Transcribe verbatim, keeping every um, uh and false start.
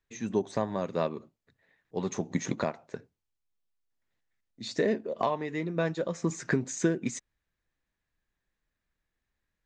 beş yüz doksan vardı abi. O da çok güçlü karttı. İşte A M D'nin bence asıl sıkıntısı